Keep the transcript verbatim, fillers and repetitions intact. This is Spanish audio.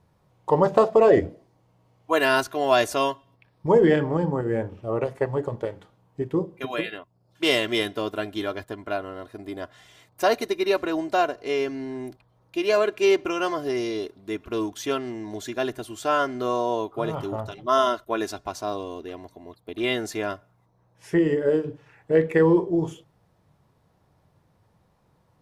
¿Cómo estás por ahí? Buenas, ¿cómo va eso? Muy bien, muy, muy bien. La verdad es que muy contento. ¿Y tú? Qué bueno. Bien, bien, todo tranquilo, acá es temprano en Argentina. ¿Sabés qué te quería preguntar? Em, quería ver qué programas de, de producción musical estás usando, cuáles te Ajá. gustan más, cuáles has pasado, digamos, como experiencia. Sí, el, el que u- us-